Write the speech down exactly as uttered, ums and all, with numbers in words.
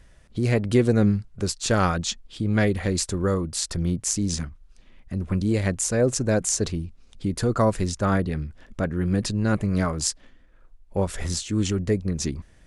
He had given them this charge. He made haste to Rhodes to meet Caesar. And when he had sailed to that city, he took off his diadem, but remitted nothing else of his usual dignity.